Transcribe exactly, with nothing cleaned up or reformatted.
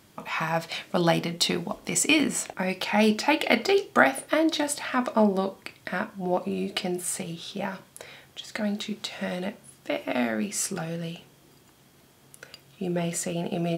have related to what this is. Okay, take a deep breath and just have a look at what you can see here. I'm just going to turn it very slowly. You may see an image